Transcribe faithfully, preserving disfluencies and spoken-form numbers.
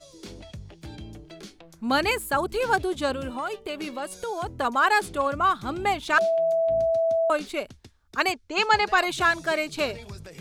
મને સૌથી વધુ જરૂર હોય તેવી વસ્તુઓ તમારા સ્ટોરમાં હંમેશા હોય છે અને તે મને પરેશાન કરે છે.